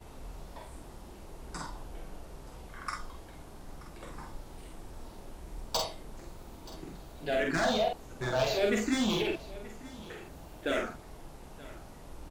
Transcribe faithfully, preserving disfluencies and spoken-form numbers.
Дорогая, собирайся быстрее. Так.